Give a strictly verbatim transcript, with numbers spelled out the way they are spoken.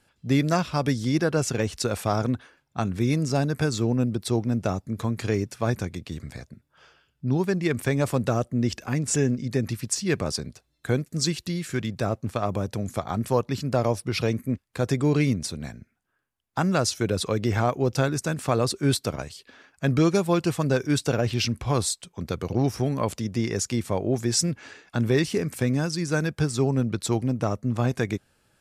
Demnach habe jeder das Recht zu erfahren, an wen seine personenbezogenen Daten konkret weitergegeben werden. Nur wenn die Empfänger von Daten nicht einzeln identifizierbar sind, könnten sich die für die Datenverarbeitung Verantwortlichen darauf beschränken, Kategorien zu nennen. Anlass für das EuGH-Urteil ist ein Fall aus Österreich. Ein Bürger wollte von der österreichischen Post unter Berufung auf die D S G V O wissen, an welche Empfänger sie seine personenbezogenen Daten weitergegeben